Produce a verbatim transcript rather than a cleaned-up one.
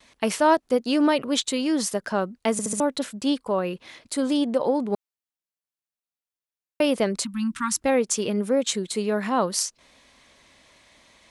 I thought that you might wish to use the cub as a sort of decoy to lead the old one. Pray them to bring prosperity and virtue to your house.